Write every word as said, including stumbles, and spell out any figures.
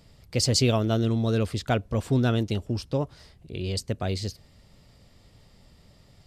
que se siga ahondando en un modelo fiscal profundamente injusto y este país es